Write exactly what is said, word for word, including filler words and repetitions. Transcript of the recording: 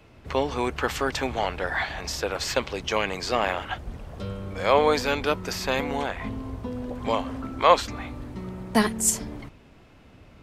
People who would prefer to wander instead of simply joining Zion. They always end up the same way. Well, mostly. That's